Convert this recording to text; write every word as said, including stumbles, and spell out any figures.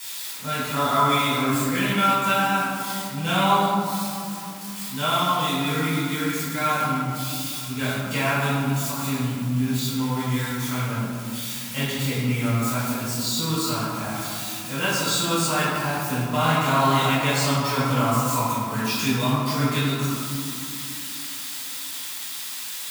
Like, are, are we are we forgetting about that? No. No, we already, we already forgotten. We got Gavin fucking Newsom over here trying to educate me on the fact that it's a suicide pact. If that's a suicide pact, then by golly, I guess I'm jumping off the fucking bridge too. I'm drinking the